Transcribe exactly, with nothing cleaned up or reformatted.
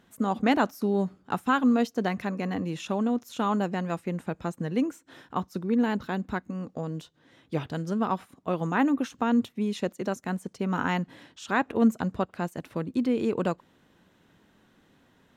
noch mehr dazu erfahren möchte, dann kann gerne in die Shownotes schauen. Da werden wir auf jeden Fall passende Links auch zu Greenlight reinpacken. Und ja, dann sind wir auf eure Meinung gespannt. Wie schätzt ihr das ganze Thema ein? Schreibt uns an podcast at v d i punkt d e oder